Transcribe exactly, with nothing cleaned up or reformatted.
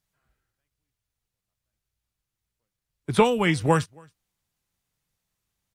It's always worse.